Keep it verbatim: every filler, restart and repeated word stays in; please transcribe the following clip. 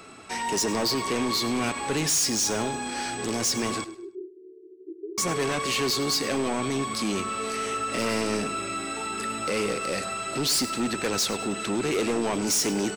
Quer dizer, nós não temos uma precisão do nascimento. Na verdade, Jesus é um homem que é, é, é constituído pela sua cultura, ele é um homem semita.